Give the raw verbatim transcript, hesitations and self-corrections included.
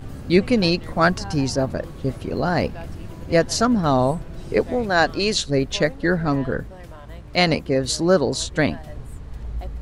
You can eat quantities of it if you like, yet somehow it will not easily check your hunger, and it gives little strength.